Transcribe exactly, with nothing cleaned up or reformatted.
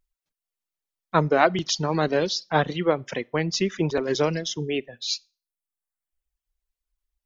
Amb hàbits nòmades arriba amb freqüència fins a les zones humides.